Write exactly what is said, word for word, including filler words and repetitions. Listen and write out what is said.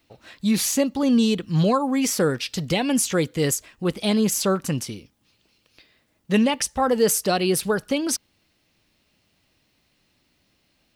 You simply need more research to demonstrate this with any certainty. The next part of this study is where things